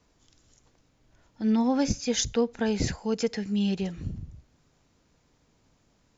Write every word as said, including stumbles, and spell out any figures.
новости что происходит в мире